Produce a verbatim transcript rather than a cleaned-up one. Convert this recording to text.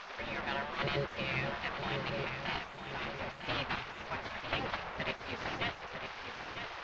You're going to run into a blinding mess.